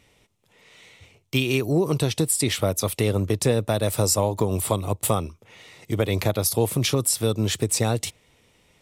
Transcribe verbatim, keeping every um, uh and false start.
Die E U unterstützt die Schweiz auf deren Bitte bei der Versorgung von Opfern. Über den Katastrophenschutz würden Spezialteams